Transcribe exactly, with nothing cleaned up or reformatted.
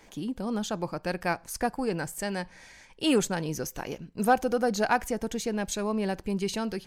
to nasza bohaterka wskakuje na scenę i już na niej zostaje. Warto dodać, że akcja toczy się na przełomie lat pięćdziesiątych